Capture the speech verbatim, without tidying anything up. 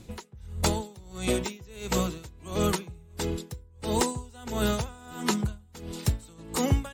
Oh, you deserve all the glory. Oh, Zamoyo wanga. So kumba